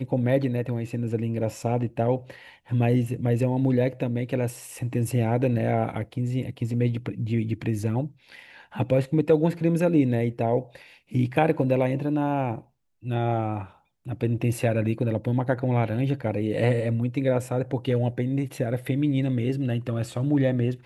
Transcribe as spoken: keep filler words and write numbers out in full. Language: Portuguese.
comédia, né? Tem umas cenas ali engraçadas e tal, mas, mas é uma mulher que também que ela é sentenciada, né, a, a quinze, a quinze meses de, pri- de, de prisão, após cometer alguns crimes ali, né, e tal. E, cara, quando ela entra na, na, na penitenciária ali, quando ela põe o macacão laranja, cara, e é, é muito engraçado porque é uma penitenciária feminina mesmo, né? Então é só mulher mesmo.